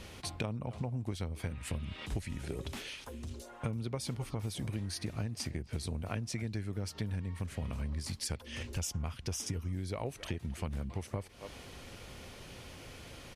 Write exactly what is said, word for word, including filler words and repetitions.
dann auch noch ein größerer Fan von Puffy wird. Ähm, Sebastian Puffraff ist übrigens die einzige Person, der einzige Interviewgast, den Henning von vornherein gesiezt hat. Das macht das seriöse Auftreten von Herrn Puffraff